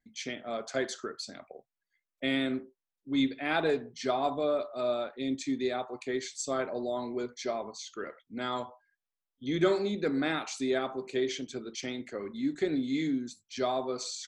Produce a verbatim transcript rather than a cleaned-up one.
uh, TypeScript sample. And we've added Java uh, into the application side along with JavaScript. Now, you don't need to match the application to the chain code. You can use JavaScript